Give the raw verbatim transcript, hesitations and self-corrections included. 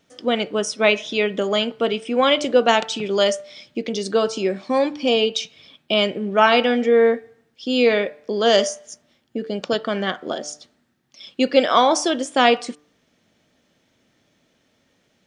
when it was right here, the link, but if you wanted to go back to your list, you can just go to your home page, and right under here, lists, you can click on that list. You can also decide to